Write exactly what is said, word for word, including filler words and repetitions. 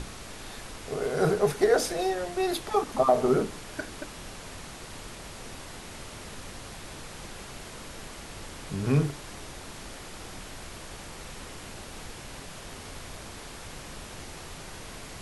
Eu, eu fiquei assim, meio espantado, viu? Uhum.